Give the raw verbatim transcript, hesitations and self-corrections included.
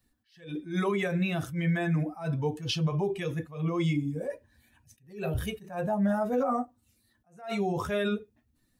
של לא יניח ממנו עד בוקר, שבבוקר זה כבר לא יהיה, אז כדי להרחיק את האדם מהעבירה, אז הוא אוכל